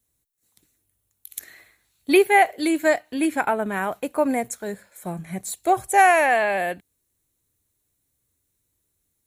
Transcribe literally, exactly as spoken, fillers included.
Lieve, lieve, lieve allemaal, ik kom net terug van het sporten.